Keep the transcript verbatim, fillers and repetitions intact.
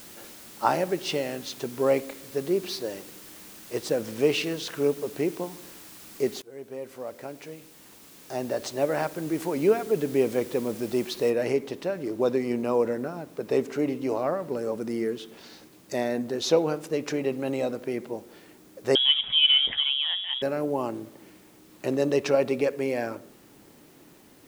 I have a chance to break the deep state. It's a vicious group of people. It's very bad for our country, and that's never happened before. You happen to be a victim of the deep state, I hate to tell you, whether you know it or not, but they've treated you horribly over the years, and so have they treated many other people. They then I won, and then they tried to get me out.